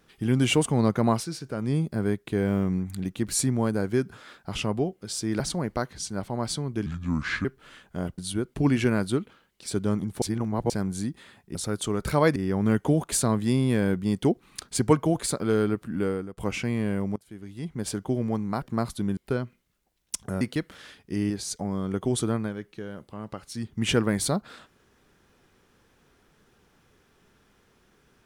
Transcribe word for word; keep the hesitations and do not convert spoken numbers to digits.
Et l'une des choses qu'on a commencé cette année avec euh, l'équipe ici, moi et David Archambault, c'est l'Action Impact. C'est la formation de leadership euh, dix-huit pour les jeunes adultes qui se donne une fois longuement par samedi. Et ça va être sur le travail. Et on a un cours qui s'en vient euh, bientôt. C'est pas le cours qui s'en, le, le, le, le prochain euh, au mois de février, mais c'est le cours au mois de mars, mars deux mille vingt. Euh, l'équipe. Et on, le cours se donne avec, euh, première partie, Michel Vincent.